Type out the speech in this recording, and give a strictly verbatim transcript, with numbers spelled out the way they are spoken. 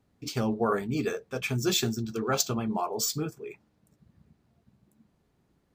detail where I need it that transitions into the rest of my model smoothly.